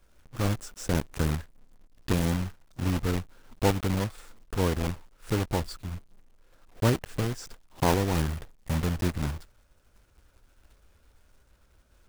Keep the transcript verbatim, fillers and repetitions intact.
Vrat sat there. Dan, Lieber, Bogdanov, Broidel, Filipovsky, white-faced, hollow-eyed, and indignant.